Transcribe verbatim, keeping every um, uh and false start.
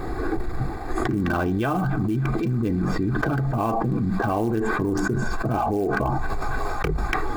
Sinaia liegt in den Südkarpaten im Tal des Flusses Prahova.